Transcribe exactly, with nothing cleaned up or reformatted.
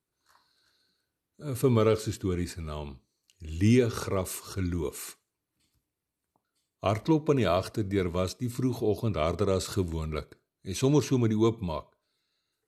Vanmiddag se storie se naam, Leegraf geloof. Hartklop aan die agterdeur was die vroegoggend harder as gewoonlik, en sommer so met die oopmaak.